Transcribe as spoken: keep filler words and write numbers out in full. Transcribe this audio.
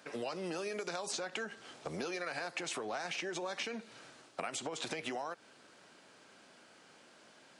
One million to the health sector, a million and a half just for last year's election, and I'm supposed to think you aren't?